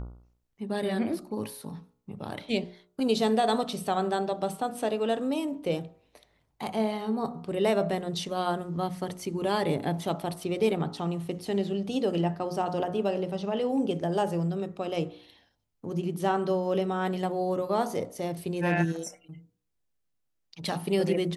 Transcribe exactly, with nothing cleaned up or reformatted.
Mi pare l'anno Mhm. scorso, mi pare. Sì. Quindi c'è andata, mo ci stava andando abbastanza regolarmente. Eh, eh, mo pure lei, vabbè, non ci va, non va a farsi curare, eh, cioè a farsi vedere, ma c'ha un'infezione sul dito che le ha causato la tipa che le faceva le unghie e da là, secondo me, poi lei, utilizzando le mani, lavoro, cose, si è finita Eh, di... sì, cioè ha finito di potrei- peggiorare.